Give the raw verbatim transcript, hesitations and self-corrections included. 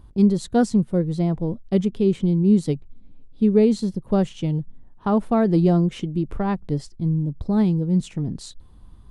In discussing, for example, education in music, he raises the question how far the young should be practiced in the playing of instruments.